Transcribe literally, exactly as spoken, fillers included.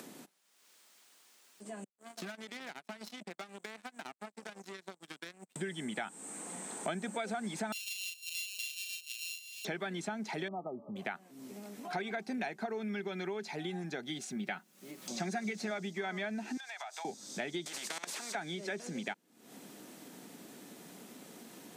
지난 일 일 아산시 대방읍의 한 아파트 단지에서 구조된 비둘기입니다. 언뜻 봐선 이상한 절반 이상 잘려나가 있습니다. 가위 같은 날카로운 물건으로 잘린 흔적이 있습니다. 정상 개체와 비교하면 한눈에 봐도 날개 길이가 상당히 짧습니다.